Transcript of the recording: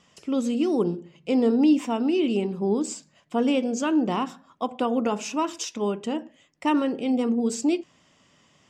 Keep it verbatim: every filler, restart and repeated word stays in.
Explosion in einem Miefamilienhaus verleden Sonntag auf der Rudolf-Schwarz-Straße kann man in dem Haus nicht